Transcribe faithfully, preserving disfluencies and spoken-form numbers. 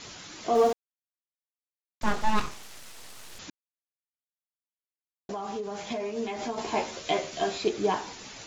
over while he was carrying metal pipes at a shipyard.